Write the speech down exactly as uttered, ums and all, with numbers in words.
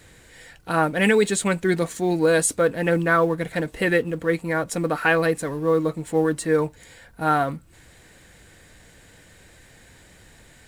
Um, and I know we just went through the full list, but I know now we're going to kind of pivot into breaking out some of the highlights that we're really looking forward to. Um,